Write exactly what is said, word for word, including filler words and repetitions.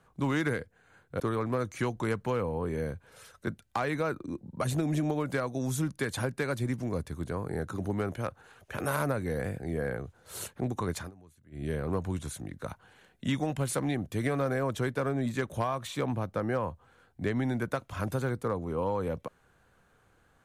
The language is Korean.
너 왜 이래? 또 얼마나 귀엽고 예뻐요. 예. 아이가 맛있는 음식 먹을 때하고 웃을 때, 잘 때가 제일 이쁜 것 같아요. 그죠? 예. 그거 보면 편, 편안하게, 예. 행복하게 자는 모습이, 예. 얼마나 보기 좋습니까? 이공팔삼 님, 대견하네요. 저희 딸은 이제 과학시험 봤다며 내미는데 딱 반 타자겠더라고요. 예.